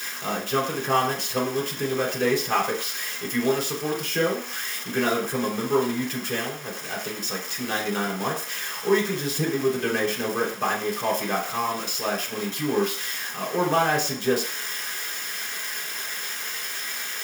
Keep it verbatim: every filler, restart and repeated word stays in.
Uh, jump in the comments. Tell me what you think about today's topics. If you want to support the show, you can either become a member on the YouTube channel. I think it's like two ninety-nine a month. Or you can just hit me with a donation over at buymeacoffee.com slash winningcures. Uh, or might I suggest